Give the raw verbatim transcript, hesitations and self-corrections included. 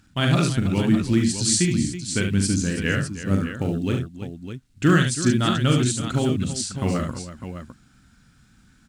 "My husband will be pleased to see you," said Missus Adair, rather coldly. Durrance did not notice the coldness, however.